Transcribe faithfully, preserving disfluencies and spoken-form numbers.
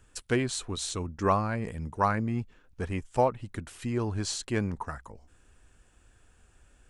His face was so dry and grimy that he thought he could feel his skin crackle.